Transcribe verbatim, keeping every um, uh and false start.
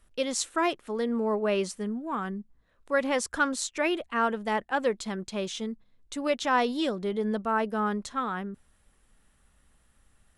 It is frightful in more ways than one, for it has come straight out of that other temptation to which I yielded in the bygone time.